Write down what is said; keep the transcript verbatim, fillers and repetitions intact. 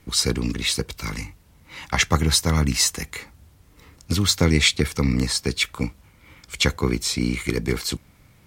usedm, když se ptali. Až pak dostala lístek. Zůstal ještě v tom městečku, v Čakovicích, kde byl v cukru.